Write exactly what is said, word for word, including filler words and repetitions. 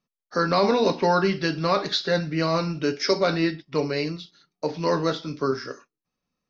Her nominal authority did not extend beyond the Chobanid domains of northwestern Persia.